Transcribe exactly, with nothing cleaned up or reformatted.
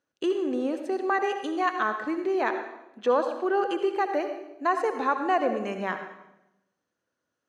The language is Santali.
ᱤᱧ ᱱᱤᱭᱟᱹ ᱥᱮᱨᱢᱟ ᱨᱮ ᱤᱧᱟᱹᱜ ᱟᱹᱠᱷᱨᱤᱧ ᱨᱮᱭᱟᱜ ᱡᱚᱥ ᱯᱩᱨᱟᱹᱣ ᱤᱫᱤ ᱠᱟᱛᱮ ᱱᱟᱥᱮ ᱵᱷᱟᱵᱽᱱᱟ ᱨᱮ ᱢᱤᱱᱟᱹᱧᱟ ᱾